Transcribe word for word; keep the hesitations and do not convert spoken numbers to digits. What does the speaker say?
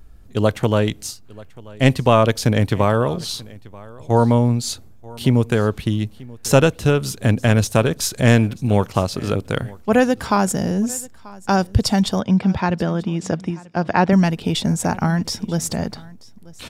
electrolytes, antibiotics and antivirals, hormones, chemotherapy, sedatives and anesthetics, and more classes out there. What are the causes of potential incompatibilities of these of other medications that aren't listed?